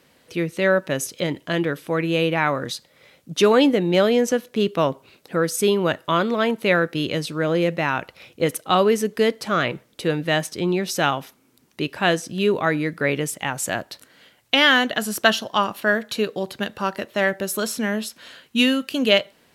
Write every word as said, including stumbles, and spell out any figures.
to your therapist in under forty-eight hours. Join the millions of people who are seeing what online therapy is really about. It's always a good time to invest in yourself because you are your greatest asset. And as a special offer to Ultimate Pocket Therapist listeners, you can get